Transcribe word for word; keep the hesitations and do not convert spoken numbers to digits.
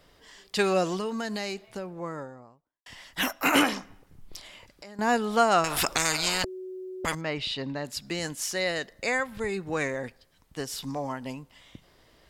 to illuminate the world. And I love our information that's being said everywhere this morning.